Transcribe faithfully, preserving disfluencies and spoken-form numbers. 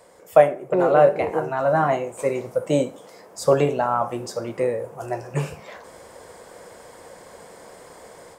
Fine, இப்போ நல்லா இருக்கேன். அதனால தான் சரி இதை பற்றி சொல்லிடலாம் அப்படின்னு சொல்லிட்டு வந்தேன் நான்.